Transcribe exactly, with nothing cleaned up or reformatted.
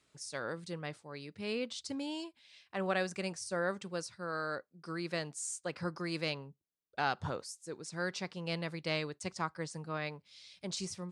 served in my For You page to me. And what I was getting served was her grievance, like her grieving uh, posts. It was her checking in every day with TikTokers and going, and she's from